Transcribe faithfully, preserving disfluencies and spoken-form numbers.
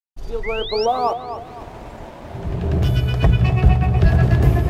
Feels where it belongs.